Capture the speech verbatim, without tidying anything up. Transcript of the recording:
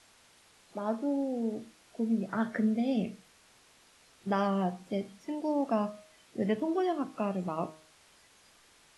나도 고민이, 아, 근데, 나 제 친구가 의대 통번역학과를 나,